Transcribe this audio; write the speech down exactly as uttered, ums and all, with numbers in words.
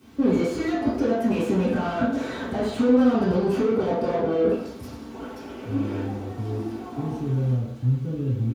이제 실내 코트 같은 게 있으니까 날씨 좋은 날 하면 너무 좋을 것 같더라고.